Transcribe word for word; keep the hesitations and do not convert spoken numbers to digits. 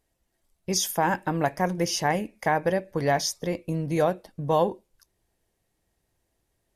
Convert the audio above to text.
Es fa amb la carn de xai, cabra, pollastre, indiot, bou.